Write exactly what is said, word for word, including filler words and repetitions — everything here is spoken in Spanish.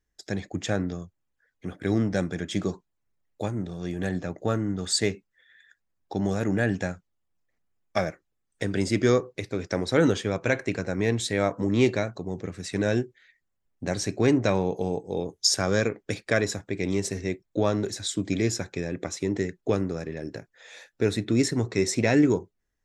están escuchando, que nos preguntan, pero chicos, ¿cuándo doy un alta? ¿Cuándo sé cómo dar un alta? A ver, en principio, esto que estamos hablando lleva práctica también, lleva muñeca como profesional, darse cuenta o, o, o saber pescar esas pequeñeces de cuándo, esas sutilezas que da el paciente de cuándo dar el alta. Pero si tuviésemos que decir algo,